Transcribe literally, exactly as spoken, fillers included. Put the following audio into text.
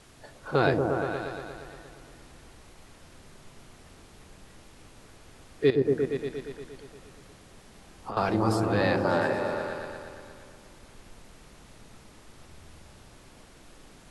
はい。ええ、ありますね。は